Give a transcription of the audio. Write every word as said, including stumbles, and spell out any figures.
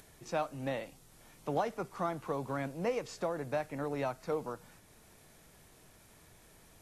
It's out in May. The Life of Crime program may have started back in early October,